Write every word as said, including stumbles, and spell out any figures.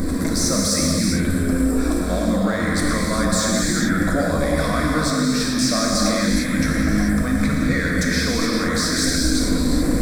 Subsea unit. Long arrays provide superior quality, high-resolution side-scan imagery when compared to short array systems.